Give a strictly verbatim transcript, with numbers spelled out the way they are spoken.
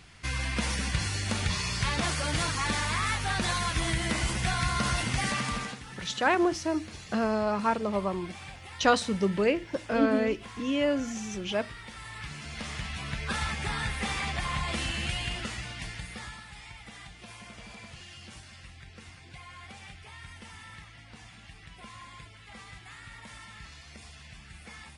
Прощаємося. Гарного вам часу доби. Mm-hmm. І вже